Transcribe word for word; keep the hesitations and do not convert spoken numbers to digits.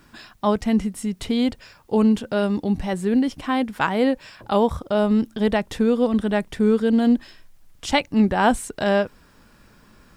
Authentizität und ähm, um Persönlichkeit, weil auch ähm, Redakteure und Redakteurinnen checken das, äh,